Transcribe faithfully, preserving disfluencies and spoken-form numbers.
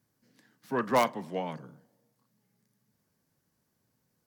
for a drop of water.